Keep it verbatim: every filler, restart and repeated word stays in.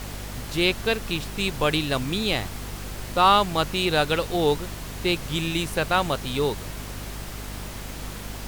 जेकर किश्ती बड़ी लम्मी ऐ, तां मती रगड़ होग ते गिल्ली सतह मती होग।